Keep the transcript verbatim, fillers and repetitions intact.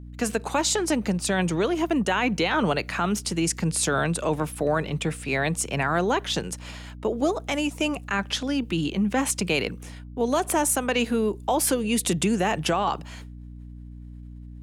because the questions and concerns really haven't died down when it comes to these concerns over foreign interference in our elections. But will anything actually be investigated? Well, let's ask somebody who also used to do that job.